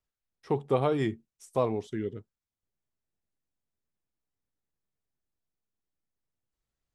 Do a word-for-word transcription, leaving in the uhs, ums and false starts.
Çok daha iyi Star Wars'a göre.